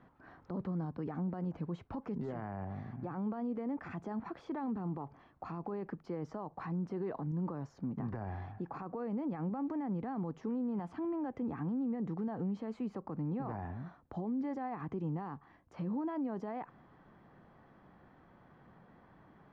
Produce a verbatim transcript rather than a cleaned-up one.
너도 나도 양반이 되고 싶었겠죠. 예. 양반이 되는 가장 확실한 방법, 과거에 급제해서 관직을 얻는 거였습니다. 네. 이 과거에는 양반뿐 아니라 뭐 중인이나 상민 같은 양인이면 누구나 응시할 수 있었거든요. 네. 범죄자의 아들이나 재혼한 여자의